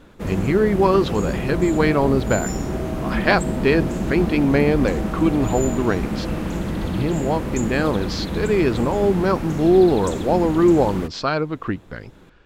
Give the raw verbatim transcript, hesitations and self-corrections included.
And here he was with a heavy weight on his back, a half-dead, fainting man that couldn't hold the reins. And him walking down as steady as an old mountain bull or a wallaroo on the side of a creek bank.